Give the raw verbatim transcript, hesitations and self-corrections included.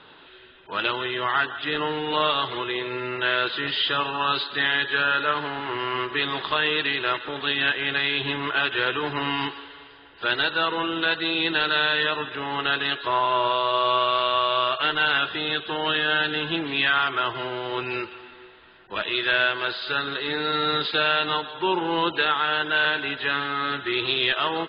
ولو يعجل الله للناس الشر استعجالهم بالخير لقضي إليهم أجلهم فنذر الذين لا يرجون لقاءنا في طغيانهم يعمهون وإذا مس الإنسان الضر دعانا لجنبه أو